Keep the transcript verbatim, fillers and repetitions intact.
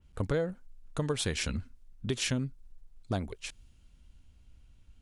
Compare conversation, diction, language.